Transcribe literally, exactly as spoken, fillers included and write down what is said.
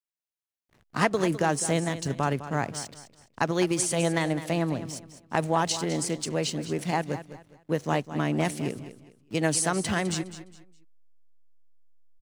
I believe God's saying that to the body of Christ. I believe he's saying that in families. I've watched it in situations we've had with, with like my nephew. You know, sometimes you,